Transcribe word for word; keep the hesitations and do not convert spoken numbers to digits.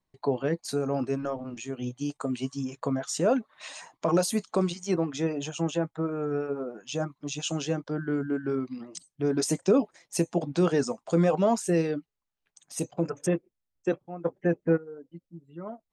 correct selon des normes juridiques, comme j'ai dit, et commerciales. Par la suite, comme j'ai dit, donc j'ai j'ai changé un peu, euh, j'ai un- j'ai changé un peu le, le, le, le- le secteur. C'est pour deux raisons. Premièrement, c'est c'est prendre cette, c'est prendre cette euh, décision.